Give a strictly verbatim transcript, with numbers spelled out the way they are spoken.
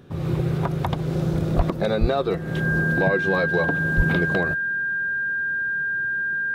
And another large live well in the corner.